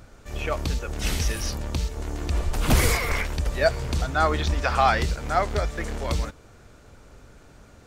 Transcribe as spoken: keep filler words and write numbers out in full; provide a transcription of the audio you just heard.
Chopped into pieces. Yep, and now we just need to hide. And now I've got to think of what I want to do.